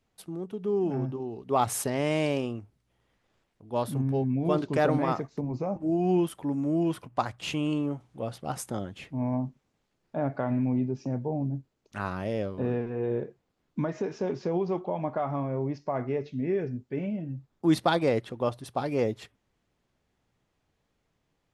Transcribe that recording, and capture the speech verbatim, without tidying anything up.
Gosto muito do, É. do, do acém, eu gosto um Hum, pouco, quando músculo quero também, uma você costuma usar? músculo, músculo, patinho, gosto bastante. Ó, é, a carne moída assim é bom, né? Ah, é, eu- É, mas você usa qual macarrão? É o espaguete mesmo? Penne? o espaguete, eu gosto do espaguete.